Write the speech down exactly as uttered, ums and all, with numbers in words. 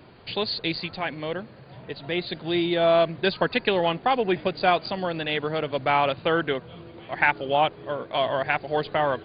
A C type motor. It's basically, um, this particular one probably puts out somewhere in the neighborhood of about a third to a, or half a watt or, or half a horsepower